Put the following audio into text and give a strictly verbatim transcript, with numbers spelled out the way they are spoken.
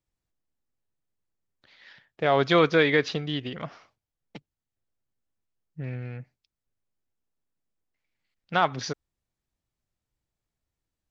对啊，我就这一个亲弟弟嘛。嗯，那不是。